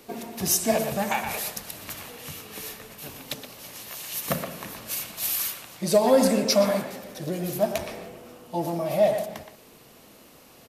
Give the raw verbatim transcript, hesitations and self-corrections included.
instead of that. He's always going to try to bring it back over my head.